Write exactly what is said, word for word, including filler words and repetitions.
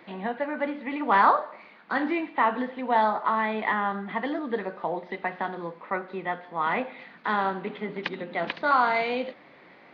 I hope everybody's really well. I'm doing fabulously well. I um, have a little bit of a cold, so if I sound a little croaky, that's why. Um, because if you look outside,